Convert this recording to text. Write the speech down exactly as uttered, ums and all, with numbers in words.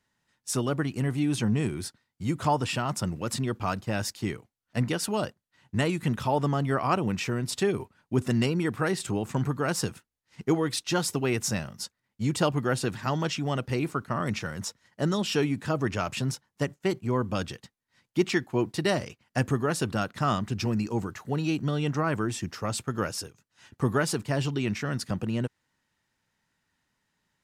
Celebrity interviews or news, you call the shots on what's in your podcast queue. And guess what? Now you can call them on your auto insurance too, with the Name Your Price tool from Progressive. It works just the way it sounds. You tell Progressive how much you want to pay for car insurance, and they'll show you coverage options that fit your budget. Get your quote today at Progressive dot com to join the over twenty-eight million drivers who trust Progressive. Progressive Casualty Insurance Company and